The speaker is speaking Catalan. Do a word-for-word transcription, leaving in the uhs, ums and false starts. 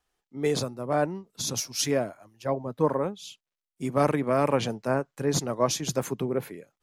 Més endavant s'associà amb Jaume Torres i va arribar a regentar tres negocis de fotografia.